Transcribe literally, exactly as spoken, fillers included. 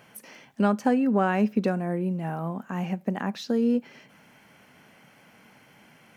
And I'll tell you why if you don't already know. I have been actually